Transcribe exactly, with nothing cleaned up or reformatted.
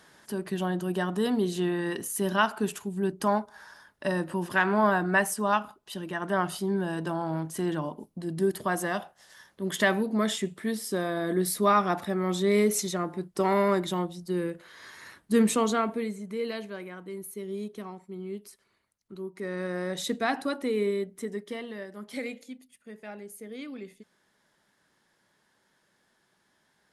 que j'ai envie de regarder, mais je... c'est rare que je trouve le temps euh, pour vraiment euh, m'asseoir puis regarder un film euh, dans, tu sais, genre de deux trois heures. Donc je t'avoue que moi je suis plus euh, le soir après manger, si j'ai un peu de temps et que j'ai envie de, de me changer un peu les idées, là je vais regarder une série quarante minutes. Donc euh, je sais pas, toi t'es, t'es de quelle, dans quelle équipe tu préfères les séries ou les films?